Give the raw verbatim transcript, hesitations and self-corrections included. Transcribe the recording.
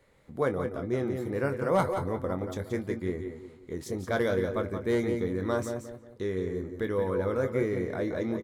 Bueno, bueno también, también generar trabajo, trabajo, ¿no? Para mucha gente que, que se encarga de la parte técnica y demás, eh, pero la verdad que hay, hay